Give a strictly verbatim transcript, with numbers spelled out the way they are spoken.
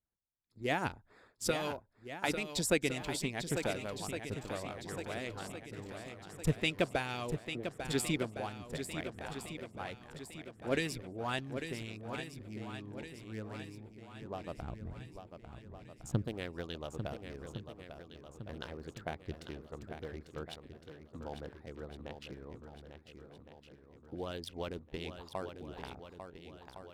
Yeah. So yeah. Yeah. I so, think just like an so interesting exercise like I wanted like to throw out your way, to think about, to think about just even one thing, just even, like just even like, just even, what is one what is, thing what is you one, what is really love about me? Something I really love about you, and I was attracted to from the very first moment I really met you, was what a big heart you have.